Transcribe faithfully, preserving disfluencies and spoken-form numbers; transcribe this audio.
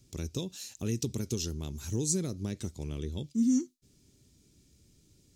preto, ale je to preto, že mám hrozne rád Michaela Connellyho. Mhm.